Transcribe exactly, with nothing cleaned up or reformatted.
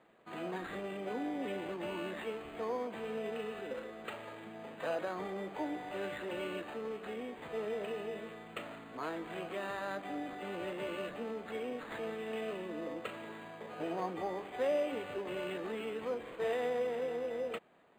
Longe sorrir, cada um com seu jeito de ser, mas ligados mesmo de si, um amor feito eu e você.